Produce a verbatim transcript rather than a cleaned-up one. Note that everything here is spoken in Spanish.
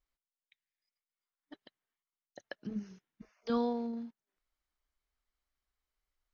Mm, no,